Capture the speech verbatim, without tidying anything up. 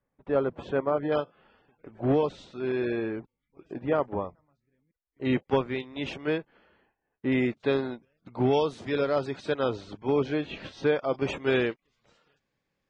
ale przemawia głos y, diabła. I powinniśmy, i ten głos wiele razy chce nas zburzyć, chce, abyśmy